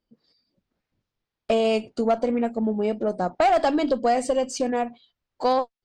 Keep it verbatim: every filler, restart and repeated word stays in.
eh, tú vas a terminar como muy explotada. Pero también tú puedes seleccionar cosas